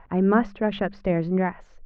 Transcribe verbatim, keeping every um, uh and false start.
I must rush upstairs and dress.